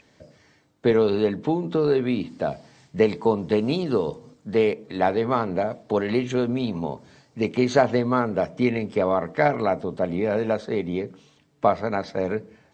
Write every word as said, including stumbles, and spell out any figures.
Pero desde el punto de vista del contenido de la demanda, por el hecho mismo de que esas demandas tienen que abarcar la totalidad de la serie, pasan a ser